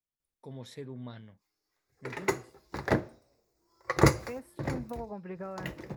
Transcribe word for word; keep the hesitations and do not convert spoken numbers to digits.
como ser humano. ¿Me entiendes? Es un poco complicado